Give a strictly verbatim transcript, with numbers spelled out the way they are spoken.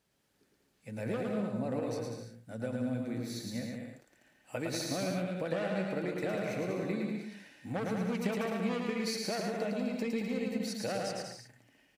И, наверное, морозы надо мной будет снег, а весной над полями пролетят журавли. Может быть, обо мне перескажут они, ты не верить им сказкам.